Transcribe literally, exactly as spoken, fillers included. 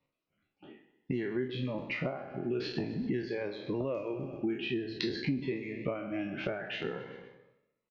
The original track listing is as below, which is discontinued by manufacturer.